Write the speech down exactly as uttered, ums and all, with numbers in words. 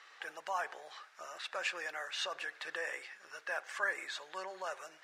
in the Bible, uh, especially in our subject today, that that phrase, a little leaven,